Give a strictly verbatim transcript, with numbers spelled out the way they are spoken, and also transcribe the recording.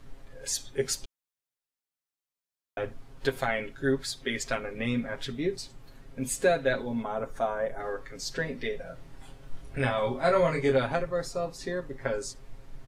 explain defined groups based on a name attribute. Instead, that will modify our constraint data. Now, I don't want to get ahead of ourselves here because